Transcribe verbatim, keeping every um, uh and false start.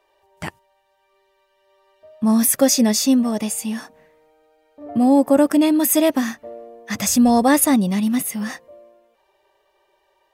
た。もう少しの辛抱ですよ。もうご、ろくねんもすれば、私もおばあさんになりますわ。